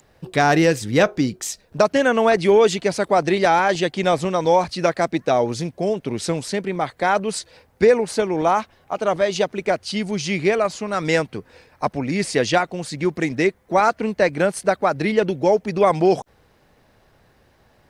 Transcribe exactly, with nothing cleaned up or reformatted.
Bancárias via Pix. Datena, não é de hoje que essa quadrilha age aqui na zona norte da capital. Os encontros são sempre marcados pelo celular através de aplicativos de relacionamento. A polícia já conseguiu prender quatro integrantes da quadrilha do golpe do amor.